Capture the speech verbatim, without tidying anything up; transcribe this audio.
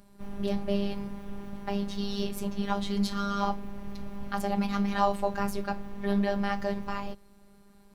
เบี่ยงเบนไปที่สิ่งที่เราชื่นชอบอาจจะไม่ทำให้เราโฟกัสอยู่กับเรื่องเดิมมากเกินไป